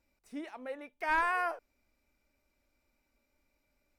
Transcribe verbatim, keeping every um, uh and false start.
ที่อเมริกา